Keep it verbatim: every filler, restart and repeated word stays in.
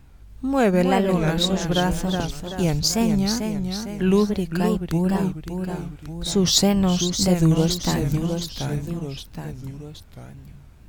Mueve la luna sus brazos y enseña, lúbrica y pura, sus senos de duro estaño.